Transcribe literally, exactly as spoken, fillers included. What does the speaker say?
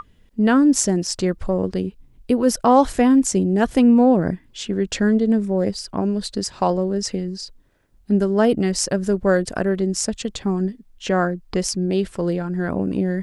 "Nonsense, dear Poldie. It was all fancy, nothing more," she returned in a voice almost as hollow as his, and the lightness of the words uttered in such a tone jarred dismayfully on her own ear.